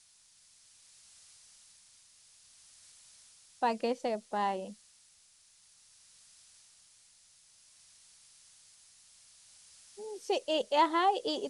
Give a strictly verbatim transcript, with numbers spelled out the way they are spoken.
Para que sepáis. Sí, y, ajá, y, y